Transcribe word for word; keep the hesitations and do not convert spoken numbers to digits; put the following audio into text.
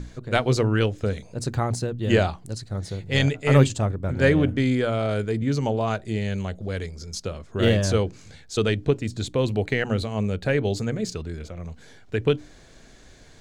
Okay. That was a real thing. That's a concept. Yeah, yeah. That's a concept. Yeah. And, and I know what you're talking about. They now, would yeah. be uh, they'd use them a lot in like weddings and stuff, right? Yeah. So so they'd put these disposable cameras on the tables, and they may still do this. I don't know. They put